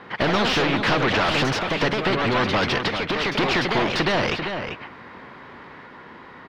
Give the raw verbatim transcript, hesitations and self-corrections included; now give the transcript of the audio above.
And they'll show you coverage options that fit your budget. Get your, get your quote today.